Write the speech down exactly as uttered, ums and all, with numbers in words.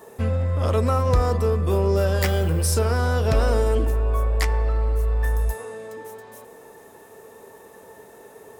арналады бұл әнім саған.